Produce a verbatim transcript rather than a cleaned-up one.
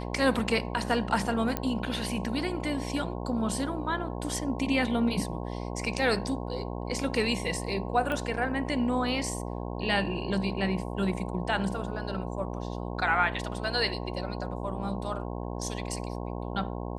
Claro, porque hasta el, hasta el momento, incluso si tuviera intención, como ser humano, tú sentirías lo mismo. Es que, claro, tú, eh, es lo que dices, eh, cuadros que realmente no es la, lo, di- la dif- lo dificultad, no estamos hablando a lo mejor, pues eso, de un Caravaggio, estamos hablando de literalmente a lo mejor un autor ruso, yo que sé, que hizo pintura, una